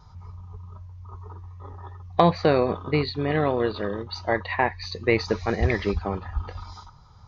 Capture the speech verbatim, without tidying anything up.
Also, these mineral reserves are taxed based upon energy content.